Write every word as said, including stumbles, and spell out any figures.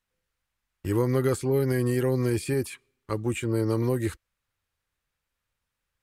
Его многослойная нейронная сеть, обученная на многих